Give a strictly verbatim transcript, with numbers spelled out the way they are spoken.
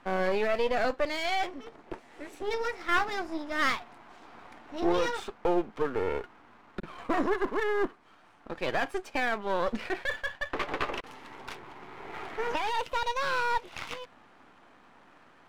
Are you ready to open it? Let's see what Hot Wheels we got. Maybe Let's I'll... open it. Okay, that's a terrible... Let's cut it up!